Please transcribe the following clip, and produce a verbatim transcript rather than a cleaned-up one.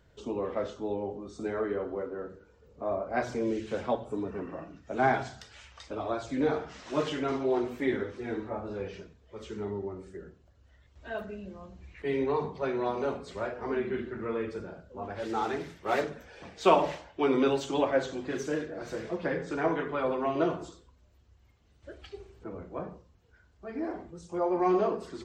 school or high school scenario where they're uh, asking me to help them with improv. And I ask, and I'll ask you now, what's your number one fear in improvisation? What's your number one fear? Uh, being wrong. Being wrong, playing wrong notes, right? How many could, could relate to that? A lot of head nodding, right? So when the middle school or high school kids say it, I say, okay, so now we're going to play all the wrong notes. They're like, what? Like, yeah, let's play all the wrong notes.